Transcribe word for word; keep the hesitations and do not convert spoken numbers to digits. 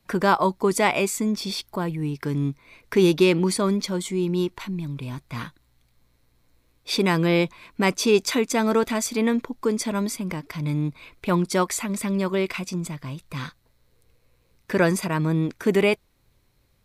그가 얻고자 애쓴 지식과 유익은 그에게 무서운 저주임이 판명되었다. 신앙을 마치 철장으로 다스리는 폭군처럼 생각하는 병적 상상력을 가진 자가 있다. 그런 사람은 그들의